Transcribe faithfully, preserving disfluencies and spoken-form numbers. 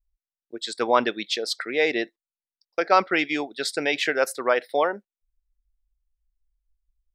which is the one that we just created. Click on preview just to make sure that's the right form.